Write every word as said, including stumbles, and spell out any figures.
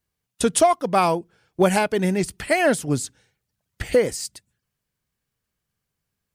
to talk about what happened, and his parents was pissed.